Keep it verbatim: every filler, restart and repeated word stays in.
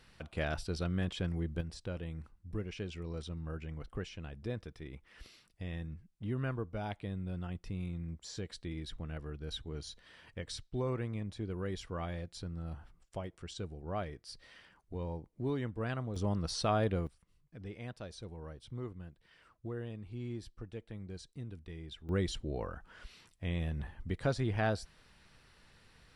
podcast. As I mentioned, we've been studying British Israelism merging with Christian identity. And you remember back in the nineteen sixties, whenever this was exploding into the race riots and the fight for civil rights, well, William Branham was on the side of the anti-civil rights movement, wherein he's predicting this end of days race war. And because he has